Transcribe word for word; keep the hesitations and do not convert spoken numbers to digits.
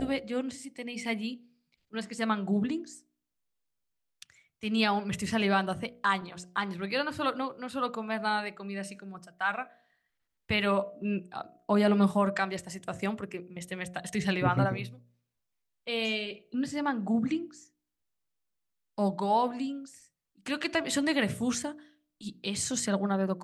tuve, yo no sé si tenéis allí unas que se llaman goblins. Tenía un, me estoy salivando hace años, años, porque era no solo, no, no solo comer nada de comida así como chatarra, pero mm, hoy a lo mejor cambia esta situación porque me, este, me está, estoy salivando ahora mismo. Eh, unos se llaman goblins o goblins, creo que también son de Grefusa, y eso si alguna vez lo